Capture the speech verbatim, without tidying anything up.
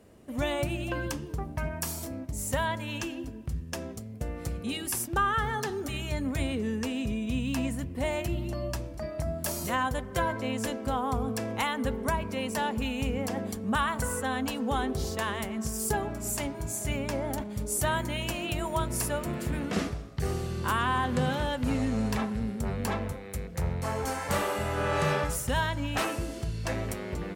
Rain, sunny, you smile at me and really ease the pain. Now the dark days are gone and the bright days are here. My sunny one shines so sincere, sunny one so true. I love you. Sunny,